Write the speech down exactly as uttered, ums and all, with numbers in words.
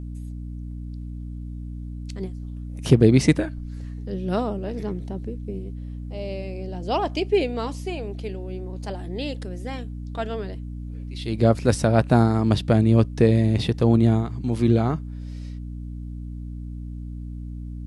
אני אעזור לה. כבייביסיטר? לא, לא הקדמת, פיפי. לעזור לה, טיפים, מה עושים? כאילו, אם רוצה להעניק וזה, כל דבר מלא. שהגבת לשרת המשפעניות שטעוניה מובילה.